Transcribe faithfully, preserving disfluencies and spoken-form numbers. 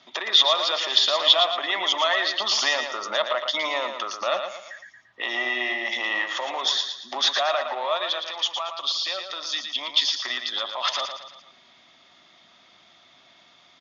Em três horas já fechamos, já abrimos mais duzentas, né, para quinhentas, né? E fomos buscar agora e já temos quatrocentos e vinte inscritos, já faltam